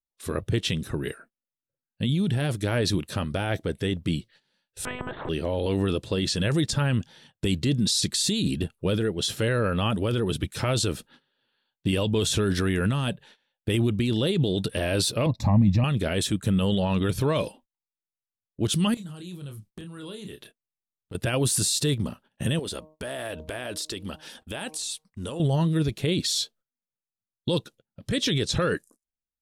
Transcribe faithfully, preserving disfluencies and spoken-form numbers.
for a pitching career. Now, you'd have guys who would come back, but they'd be famously all over the place. And every time they didn't succeed, whether it was fair or not, whether it was because of the elbow surgery or not, they would be labeled as, oh, Tommy John guys who can no longer throw, which might not even have been related. But that was the stigma, and it was a bad, bad stigma. That's no longer the case. Look, a pitcher gets hurt.